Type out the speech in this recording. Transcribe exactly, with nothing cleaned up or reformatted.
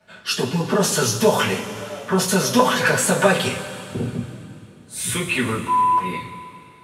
Чтобы мы просто сдохли. Просто сдохли, как собаки. Суки вы,